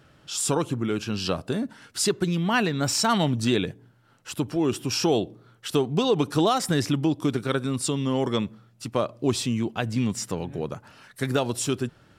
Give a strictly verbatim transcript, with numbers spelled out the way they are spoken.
сроки были очень сжаты, все понимали на самом деле, что поезд ушел, что было бы классно, если был какой-то координационный орган типа осенью две тысячи одиннадцатого года, когда вот все это